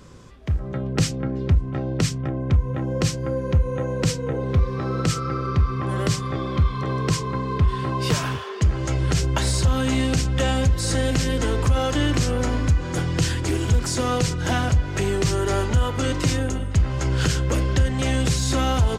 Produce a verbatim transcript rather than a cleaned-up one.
So happy when I'm not with you, but then you saw